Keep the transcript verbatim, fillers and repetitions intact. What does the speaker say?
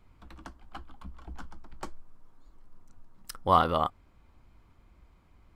Whatever.